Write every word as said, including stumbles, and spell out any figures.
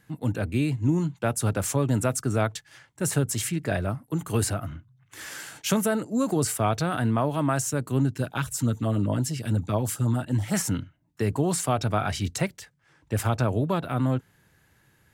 Und A G, nun, dazu hat er folgenden Satz gesagt: Das hört sich viel geiler und größer an. Schon sein Urgroßvater, ein Maurermeister, gründete achtzehnhundertneunundneunzig eine Baufirma in Hessen. Der Großvater war Architekt, der Vater Robert Arnold